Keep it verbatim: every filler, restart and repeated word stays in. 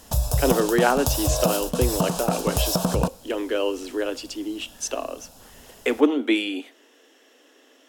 kind of a reality style thing like that, where it's just got young girls as reality T V stars. It wouldn't be